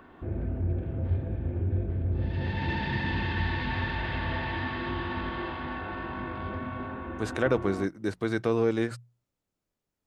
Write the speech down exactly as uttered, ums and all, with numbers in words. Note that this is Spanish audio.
Pues claro, pues de- después de todo él es